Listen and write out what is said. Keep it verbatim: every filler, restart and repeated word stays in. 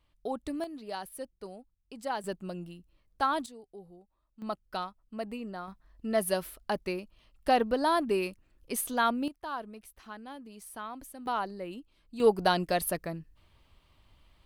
Ottoman ਰਿਆਸਤ ਤੋਂ ਇਜਾਜ਼ਤ ਮੰਗੀ ਤਾਂ ਜੋ ਉਹ ਮੱਕਾ, ਮਦੀਨਾ, ਨਜਫ਼ ਅਤੇ ਕਰਬਲਾ ਦੇ ਇਸਲਾਮੀ ਧਾਰਮਿਕ ਸਥਾਨਾਂ ਦੀ ਸਾਂਭ ਸੰਭਾਲ ਲਈ ਯੋਗਦਾਨ ਕਰ ਸਕਣ।